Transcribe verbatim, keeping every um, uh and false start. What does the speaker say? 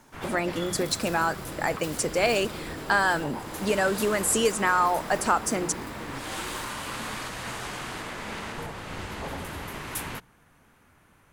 rankings, which came out, I think, today, um, you know, U N C is now a top ten team.